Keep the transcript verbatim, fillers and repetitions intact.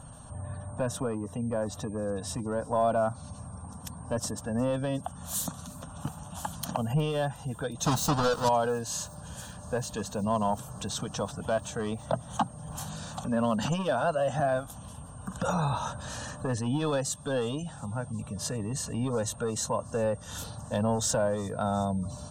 That's where your thing goes to the cigarette lighter. That's just an air vent. On here, you've got your two cigarette lighters. That's just an on-off to switch off the battery. And then on here, they have, oh, there's a U S B. I'm hoping you can see this, a U S B slot there, and also um,